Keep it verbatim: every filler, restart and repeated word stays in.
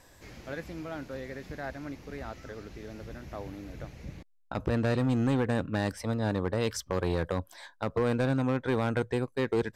വളരെ സിമ്പിളാണ് കേട്ടോ. ഏകദേശം ഒരു അരമണിക്കൂർ യാത്രയേ ഉള്ളൂ തിരുവനന്തപുരം ടൗണിൽ നിന്ന് കേട്ടോ. അപ്പോൾ എന്തായാലും ഇന്ന് ഇവിടെ മാക്സിമം ഞാനിവിടെ എക്സ്പ്ലോർ ചെയ്യാം കേട്ടോ. അപ്പോൾ എന്തായാലും നമ്മൾ ട്രിവാൻഡ്രത്തേക്കൊക്കെ ഒരു